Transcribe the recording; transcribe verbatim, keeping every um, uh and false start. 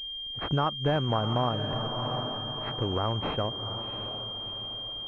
It's not them, my mind. It's the round shot.